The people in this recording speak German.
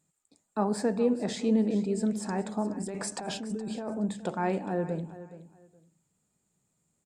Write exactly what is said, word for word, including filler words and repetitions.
Außerdem erschienen in diesem Zeitraum sechs Taschenbücher und drei Alben.